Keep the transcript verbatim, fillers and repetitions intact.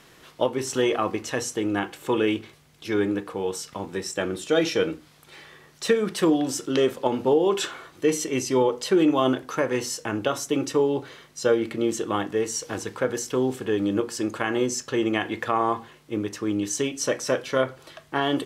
Obviously, I'll be testing that fully during the course of this demonstration. Two tools live on board. This is your two in one crevice and dusting tool, so you can use it like this as a crevice tool for doing your nooks and crannies, cleaning out your car in between your seats, et cetera. And